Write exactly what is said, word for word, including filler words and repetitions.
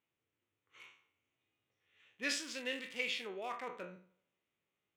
This is an invitation to walk out the